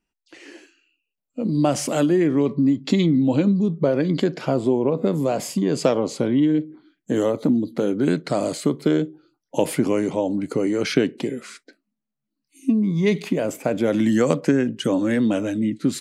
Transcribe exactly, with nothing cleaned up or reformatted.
مسئله رودنی کینگ مهم بود برای اینکه تظاهرات وسیع سراسری ایالات متحده توسط آفریقایی ها آمریکایی ها شکل گرفت. این یکی از تجلیات جامعه مدنی تو